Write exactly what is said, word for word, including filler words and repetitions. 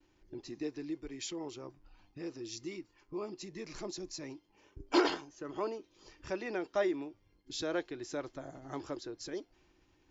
امتداد الليبر ايشونج هذا جديد هو امتداد ال خمسة وتسعين. سامحوني خلينا نقيموا الشراكة اللي صارت عام خمسة وتسعين